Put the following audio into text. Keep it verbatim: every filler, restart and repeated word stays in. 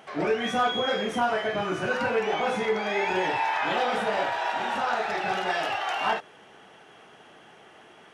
ஒரு விசா கூட மின்சார கட்டணம் செலுத்த வேண்டிய அவசியம் இல்லை என்று இலவச மின்சாரத்தை தந்த